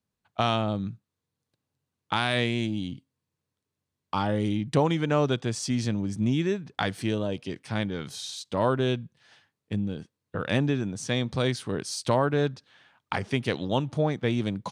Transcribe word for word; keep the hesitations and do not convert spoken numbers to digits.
Um, I I don't even know that this season was needed. I feel like it kind of started in the or ended in the same place where it started. I think at one point they even